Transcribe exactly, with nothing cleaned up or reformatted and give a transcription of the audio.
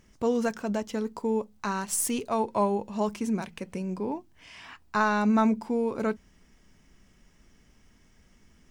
spoluzakladateľku a C O O Holky z marketingu a mamku ro-